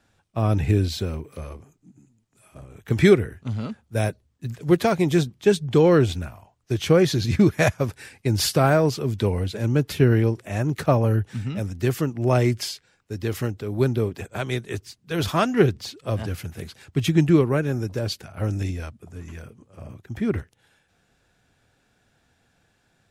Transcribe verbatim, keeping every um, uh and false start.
on his uh, uh, uh, computer mm-hmm. that we're talking just, just doors now. The choices you have in styles of doors and material and color mm-hmm. and the different lights, the different uh, window. I mean, it's there's hundreds of yeah. different things, but you can do it right in the desktop or in the uh, the uh, uh, computer.